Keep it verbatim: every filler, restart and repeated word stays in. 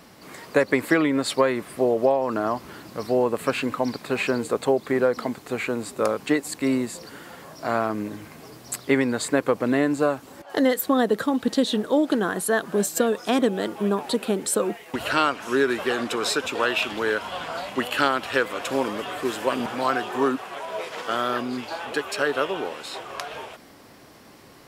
They've been feeling this way for a while now, of all the fishing competitions, the torpedo competitions, the jet skis, um, even the Snapper Bonanza. And that's why the competition organiser was so adamant not to cancel. We can't really get into a situation where we can't have a tournament because one minor group um, dictate otherwise.